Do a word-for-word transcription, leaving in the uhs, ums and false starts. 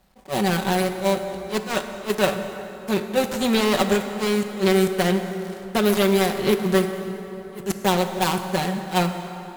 Ne, a je to, je to, je to, do určitý míry obrovský splněný sen. Samozřejmě, jakoby, je to stále práce a